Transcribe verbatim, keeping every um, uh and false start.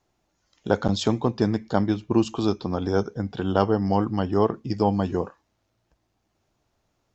La canción contiene cambios bruscos de tonalidad entre la bemol mayor y do mayor.